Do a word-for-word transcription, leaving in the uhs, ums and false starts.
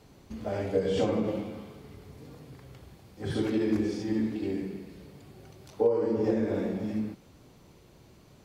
La riflessione eso quiere decir que hoy día en Haití